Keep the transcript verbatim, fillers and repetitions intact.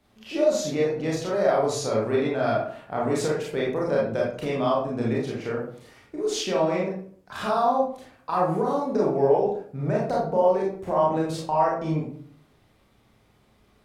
Just ye- yesterday, I was uh, reading a, a research paper that, that came out in the literature. It was showing how around the world metabolic problems are in